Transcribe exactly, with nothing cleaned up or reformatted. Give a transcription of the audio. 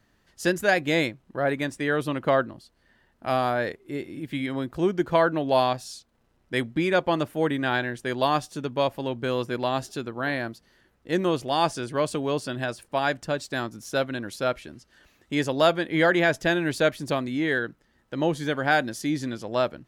Since that game, right, against the Arizona Cardinals, uh, if you include the Cardinal loss, they beat up on the 49ers. They lost to the Buffalo Bills. They lost to the Rams. In those losses, Russell Wilson has five touchdowns and seven interceptions. He has eleven. He already has ten interceptions on the year. The most he's ever had in a season is eleven.